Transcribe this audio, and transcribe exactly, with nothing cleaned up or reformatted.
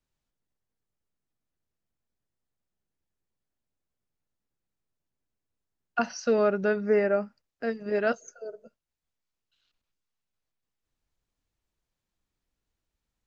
Assurdo, è vero, è vero, assurdo.